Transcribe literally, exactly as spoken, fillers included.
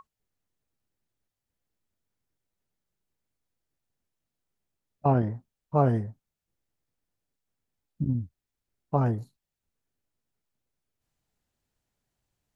はい。はい。うん。はい。